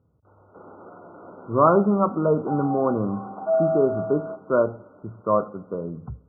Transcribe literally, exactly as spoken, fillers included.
Rising up late in the morning, she gave a big stretch to start the day.